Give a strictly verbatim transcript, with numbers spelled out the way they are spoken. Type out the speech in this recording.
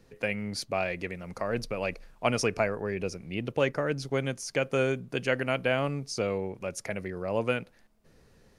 things by giving them cards, but like honestly Pirate Warrior doesn't need to play cards when it's got the the Juggernaut down, so that's kind of irrelevant.